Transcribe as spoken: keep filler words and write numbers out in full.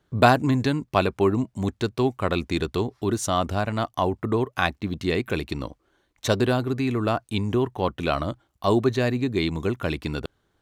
Badminton പലപ്പോഴും മുറ്റത്തോ കടൽത്തീരത്തോ ഒരു സാധാരണ ഔട്ട്ഡോർ ആക്റ്റിവിറ്റിയായി കളിക്കുന്നു, ചതുരാകൃതിയിലുള്ള ഇൻഡോർ കോർട്ടിലാണ് ഔപചാരിക ഗെയിമുകൾ കളിക്കുന്നത്.